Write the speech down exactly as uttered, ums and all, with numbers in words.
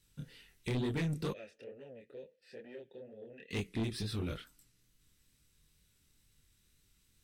el evento astronómico se vio como un eclipse solar.